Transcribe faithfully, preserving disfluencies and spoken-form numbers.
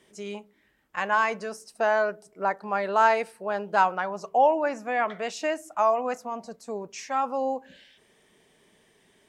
And I just felt like my life went down. I was always very ambitious. I always wanted to travel.